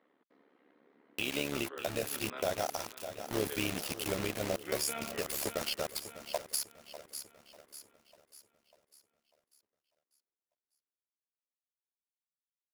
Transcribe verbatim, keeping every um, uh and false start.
Ehling liegt an der Friedlager Ahr, nur wenige Kilometer nordwestlich der Fuggerstadt.